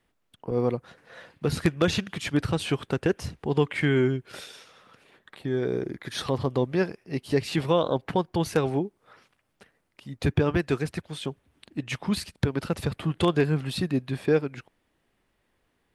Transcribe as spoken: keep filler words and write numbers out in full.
Ouais, voilà. Bah, ce serait une machine que tu mettras sur ta tête pendant que, que, que tu seras en train de dormir et qui activera un point de ton cerveau qui te permet de rester conscient. Et du coup, ce qui te permettra de faire tout le temps des rêves lucides et de faire du coup.